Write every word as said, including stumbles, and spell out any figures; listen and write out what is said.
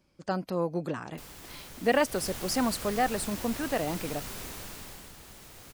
soltanto googlare. Del resto, se possiamo sfogliarle su un computer è anche gratuito.